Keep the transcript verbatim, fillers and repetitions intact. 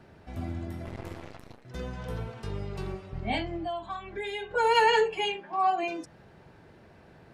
Then the hungry bird came calling.